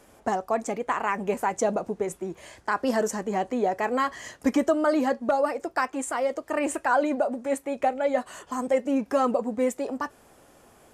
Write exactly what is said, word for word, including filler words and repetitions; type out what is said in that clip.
balkon, jadi tak ranggeh saja Mbak Bu Besti. Tapi harus hati-hati ya, karena begitu melihat bawah itu kaki saya itu kering sekali Mbak Bu Besti, karena ya lantai tiga Mbak Bu Besti, empat